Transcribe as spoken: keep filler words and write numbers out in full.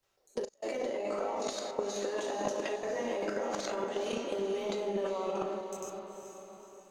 The second aircraft was built at the Peregrine Aircraft Company in Minden, Nevada.